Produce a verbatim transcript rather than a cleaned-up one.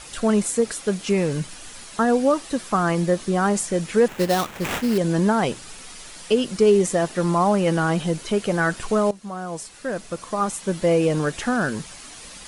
twenty-sixth of June. I awoke to find that the ice had drifted out to sea in the night. Eight days after Molly and I had taken our twelve miles trip across the bay and returned.